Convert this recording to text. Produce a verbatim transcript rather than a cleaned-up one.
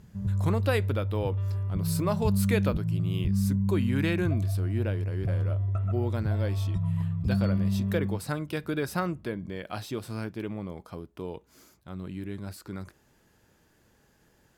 このタイプだとあのスマホつけた時にすっごい揺れるんですよ。ゆらゆらゆらゆら、棒が長いし。だからね、しっかりこう三脚でさんてんで足を支えてるものを買うとあの揺れが少なく